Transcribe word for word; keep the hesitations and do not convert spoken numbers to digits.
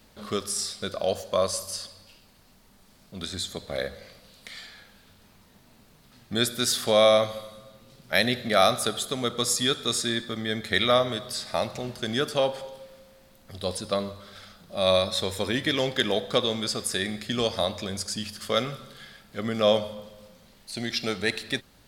kurz nicht aufpasst und es ist vorbei. Mir ist es vor einigen Jahren selbst einmal passiert, dass ich bei mir im Keller mit Hanteln trainiert habe und da hat sich dann äh, so eine Verriegelung gelockert und mir ist ein zehn Kilo Hantel ins Gesicht gefallen. Ich habe mich noch ziemlich schnell weggedreht